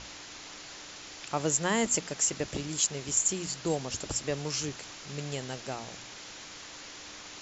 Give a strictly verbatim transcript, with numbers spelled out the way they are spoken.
А вы знаете, как себя прилично вести из дома, чтобы себя мужик мне нагал?